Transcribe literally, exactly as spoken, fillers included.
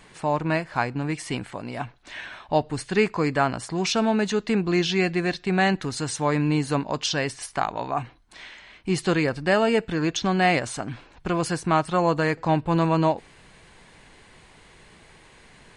forme Haydnovih simfonija. Opus tri koji danas slušamo, međutim, bliži je divertimentu sa svojim nizom od šest stavova. Istorijat dela je prilično nejasan. Prvo se smatralo da je komponovano